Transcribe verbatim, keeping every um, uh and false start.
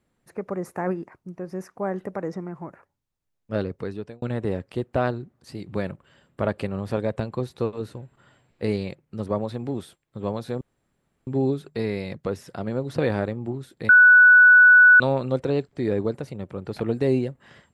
que por esta vía. Entonces, ¿cuál te parece mejor? Vale, pues yo tengo una idea. ¿Qué tal? Sí, bueno, para que no nos salga tan costoso, eh, nos vamos en bus. Nos vamos en bus, eh, pues a mí me gusta viajar en bus, eh, no, no el trayecto de ida y vuelta, sino de pronto solo el de día.